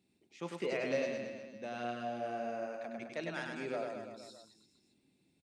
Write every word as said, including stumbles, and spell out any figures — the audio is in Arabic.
شفت اعلان ده كان بيتكلم عن ايه بقى يا يونس؟